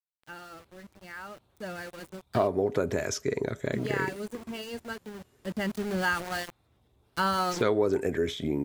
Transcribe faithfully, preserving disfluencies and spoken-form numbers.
uh, working out, so I wasn't... Oh, multitasking, okay, yeah, great. I wasn't paying as much attention to that one. Um, so it wasn't interesting